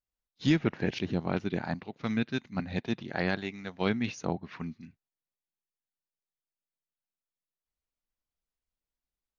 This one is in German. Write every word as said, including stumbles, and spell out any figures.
Hier wird fälschlicherweise der Eindruck vermittelt, man hätte die eierlegende Wollmilchsau gefunden.